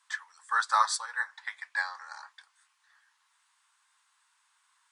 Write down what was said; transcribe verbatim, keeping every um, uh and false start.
to the first oscillator and take it down an octave.